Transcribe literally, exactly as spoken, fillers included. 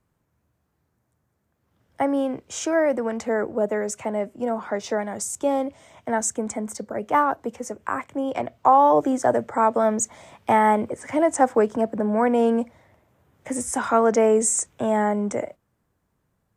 I mean, sure, the winter weather is kind of, you know, harsher on our skin, and our skin tends to break out because of acne and all these other problems, and it's kind of tough waking up in the morning because it's the holidays, and